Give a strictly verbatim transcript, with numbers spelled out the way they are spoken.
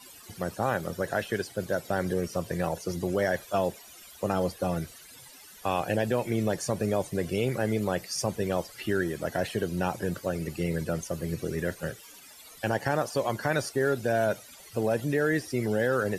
with my time. I was like, I should have spent that time doing something else. This is the way I felt when I was done. Uh, and I don't mean like something else in the game. I mean like something else, period. Like I should have not been playing the game and done something completely different. And I kind of, so I'm kind of scared that the legendaries seem rare and it